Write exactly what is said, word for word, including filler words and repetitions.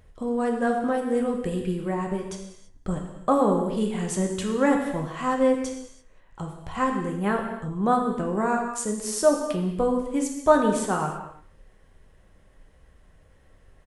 Oh, I love my little baby rabbit, but oh, he has a dreadful habit of paddling out among the rocks and soaking both his bunny socks.